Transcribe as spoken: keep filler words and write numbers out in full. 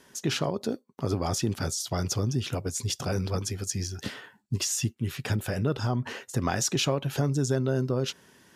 geschaute, also war es jedenfalls zweiundzwanzig, ich glaube jetzt nicht dreiundzwanzig, wird sich nicht signifikant verändert haben, ist der meistgeschaute Fernsehsender in Deutschland.